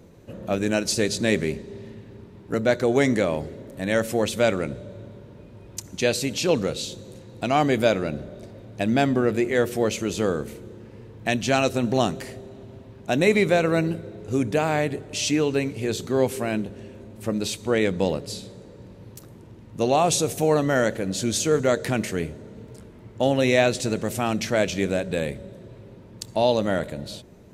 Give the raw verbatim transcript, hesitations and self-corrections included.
of the United States Navy, Rebecca Wingo, an Air Force veteran, Jesse Childress, an Army veteran and member of the Air Force Reserve, and Jonathan Blunk, a Navy veteran who died shielding his girlfriend from the spray of bullets. The loss of four Americans who served our country only adds to the profound tragedy of that day. All Americans